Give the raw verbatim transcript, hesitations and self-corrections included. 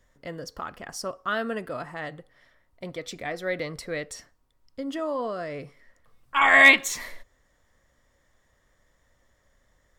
in this podcast. So I'm going to go ahead and get you guys right into it. Enjoy! All right!